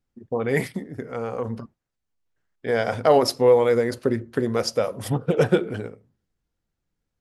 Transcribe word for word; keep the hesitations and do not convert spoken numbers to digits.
funny. Um, yeah, I won't spoil anything. It's pretty pretty messed up.